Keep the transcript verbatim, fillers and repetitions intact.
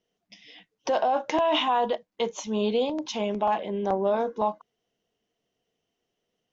The Urco had its meeting chamber in the low block.